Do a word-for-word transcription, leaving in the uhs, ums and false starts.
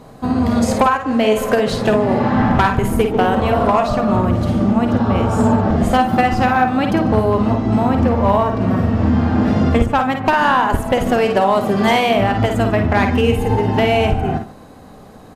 Uns quatro meses que eu estou participando e eu gosto muito, muito mesmo. Essa festa é muito boa, muito ótima. Principalmente para as pessoas idosas, né? A pessoa vem para aqui, se diverte.